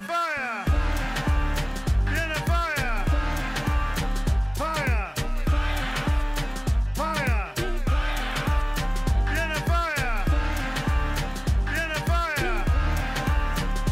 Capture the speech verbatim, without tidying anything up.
Fire! Viene fire! Fire! Fire! Viene fire! Viene fire!